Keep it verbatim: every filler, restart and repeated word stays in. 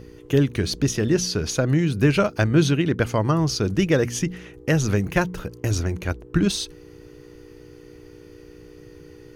Quelques spécialistes s'amusent déjà à mesurer les performances des Galaxy S vingt-quatre, S vingt-quatre Plus